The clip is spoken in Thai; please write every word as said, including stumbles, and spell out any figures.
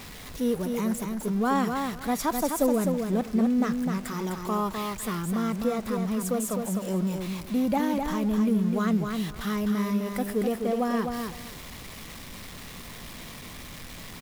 ที่อวดอ้างสรรพคุณว่ากระชับสัดส่วนลดน้ำหนักนะคะแล้วก็สามารถที่จะทำให้ส่วนทรงองค์เอวเนี่ยดีได้ภายในหนึ่งวันภายในก็คือเรียกได้ว่า